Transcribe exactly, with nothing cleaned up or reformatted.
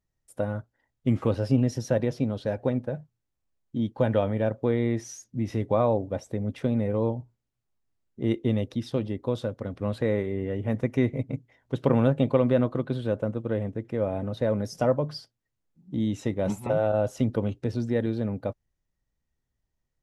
está en cosas innecesarias y no se da cuenta. Y cuando va a mirar, pues dice, wow, gasté mucho dinero eh, en X o Y cosa. Por ejemplo, no sé, hay gente que, pues por lo menos aquí en Colombia no creo que suceda tanto, pero hay gente que va, no sé, a un Starbucks y se Ujú. gasta cinco mil pesos diarios en un café.